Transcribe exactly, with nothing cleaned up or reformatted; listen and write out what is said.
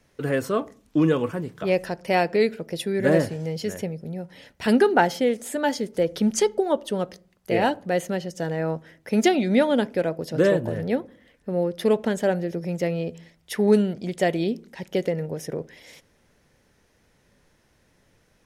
해서 운영을 하니까. 예, 각 대학을 그렇게 조율을 네. 할 수 있는 시스템이군요. 네. 방금 말씀하실 때 김책공업종합대학 네. 말씀하셨잖아요. 굉장히 유명한 학교라고 저 네, 들었거든요. 네. 뭐 졸업한 사람들도 굉장히 좋은 일자리 갖게 되는 곳으로.